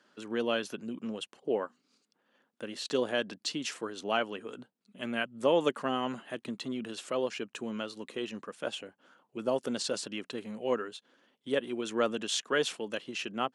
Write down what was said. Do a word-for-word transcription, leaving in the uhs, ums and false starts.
realized that Newton was poor, that he still had to teach for his livelihood, and that though the Crown had continued his fellowship to him as Lucasian professor, without the necessity of taking orders, yet it was rather disgraceful that he should not